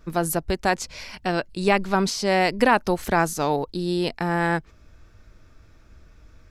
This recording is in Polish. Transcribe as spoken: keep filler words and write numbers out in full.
was zapytać, jak wam się gra tą frazą i